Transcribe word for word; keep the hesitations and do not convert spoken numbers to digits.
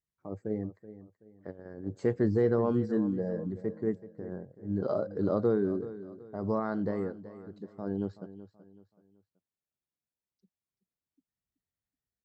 حرفيا. آه، انت شايف ازاي ده رمز ل- لفكرة آه، ان الق- القدر عبارة عن دايرة بتلف حوالين نفسها.